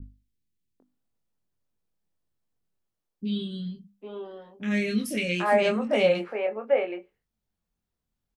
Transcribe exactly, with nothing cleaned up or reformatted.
Sim. Sim. Ah, eu não sei, aí foi Aí eu não erro sei, aí dele. foi erro dele.